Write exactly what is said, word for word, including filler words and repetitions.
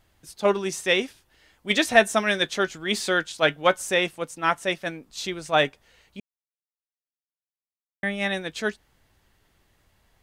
It's totally safe. We just had someone in the church research like what's safe, what's not safe, and she was like, you Marianne in the church